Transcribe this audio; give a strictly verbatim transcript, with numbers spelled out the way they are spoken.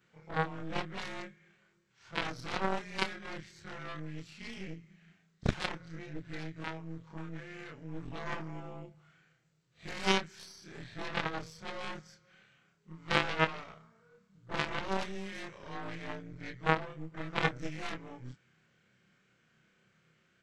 قالب فضای الکترونیکی تدوین پیدا میکنه، اونها رو حفظ، حراست و برای آیندگان به ودیعه